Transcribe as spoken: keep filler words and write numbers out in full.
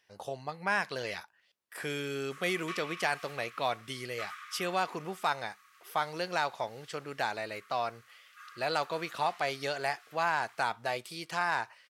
คมมากๆเลยอ่ะคือไม่รู้จะวิจารณ์ตรงไหนก่อนดีเลยอ่ะเชื่อว่าคุณผู้ฟังอ่ะฟังเรื่องราวของชนดูดะหลายๆตอนแล้วเราก็วิเคราะห์ไปเยอะแล้วว่าตราบใดที่ถ้า